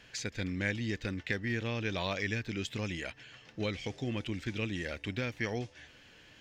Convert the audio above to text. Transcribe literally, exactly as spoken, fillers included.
مكسة مالية كبيرة للعائلات الأسترالية، والحكومة الفيدرالية تدافع